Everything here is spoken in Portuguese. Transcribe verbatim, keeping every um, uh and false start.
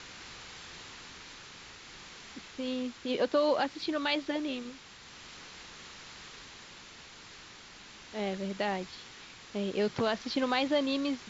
Sim, sim. Eu tô assistindo mais anime. É verdade. É, eu tô assistindo mais animes